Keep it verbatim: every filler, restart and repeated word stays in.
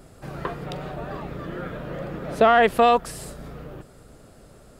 Sorry, folks.